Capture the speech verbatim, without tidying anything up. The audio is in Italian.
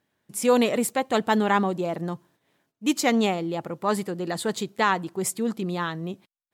rispetto al panorama odierno. Dice Agnelli, a proposito della sua città di questi ultimi anni,